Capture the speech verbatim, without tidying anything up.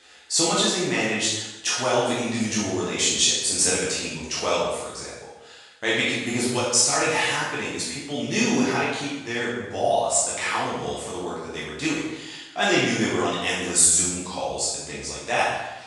So much as they managed twelve individual relationships instead of a team of twelve, for example. Right? Because what started happening is people knew how to keep their boss accountable for the work that they were doing. And they knew they were on endless Zoom calls and things like that.